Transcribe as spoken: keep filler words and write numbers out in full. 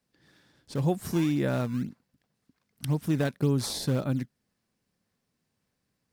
So hopefully, um, hopefully that goes uh, under